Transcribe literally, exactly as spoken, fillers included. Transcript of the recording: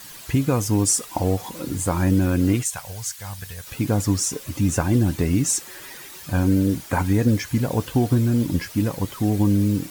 Pegasus auch seine nächste Ausgabe der Pegasus Designer Days. Ähm, da werden Spieleautorinnen und Spieleautoren